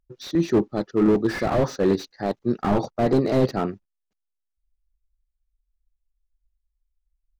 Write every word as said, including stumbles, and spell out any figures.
psychopathologische Auffälligkeiten auch bei den Eltern.